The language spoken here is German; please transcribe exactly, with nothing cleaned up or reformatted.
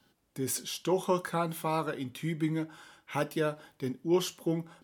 Das Stocherkranfahren in Tübingen hat ja den Ursprung